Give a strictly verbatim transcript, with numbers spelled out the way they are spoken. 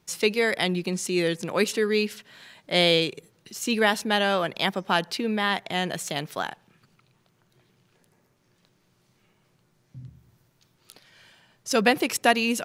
figure, and you can see there's an oyster reef, a seagrass meadow, an amphipod two mat, and a sand flat. So benthic studies